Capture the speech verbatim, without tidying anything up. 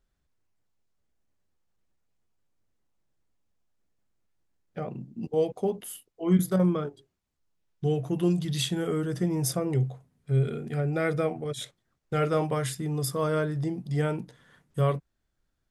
Yani no code o yüzden bence no code'un girişini öğreten insan yok. Ee, yani nereden baş nereden başlayayım, nasıl hayal edeyim diyen yardım